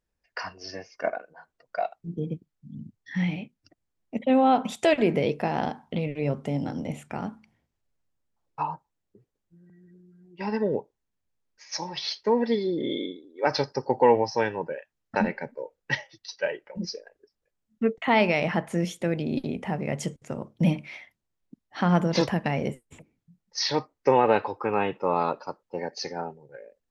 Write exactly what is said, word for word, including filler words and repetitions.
感じですから、なんとか。いいですね。はい。それは一人で行かれる予定なんですか？あ、うーんいやでも、そう、一人はちょっと心細いので、誰かと行きたいかもしれないですね。海外初一人旅はちょっとね、ハードルちょ、高いです。ちょっとまだ国内とは勝手が違うので、